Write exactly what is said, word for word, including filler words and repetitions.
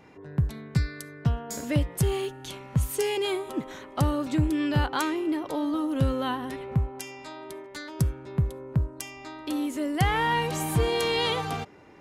Ve tek senin avucunda ayna olurlar. İzlersin